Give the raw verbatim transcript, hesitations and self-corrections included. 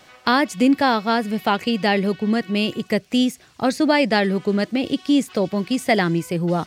आज दिन का आगाज वफाकी दारुल हुकूमत में इकतीस और सूबाई दारुल हुकूमत में इक्कीस तोपों की सलामी से हुआ।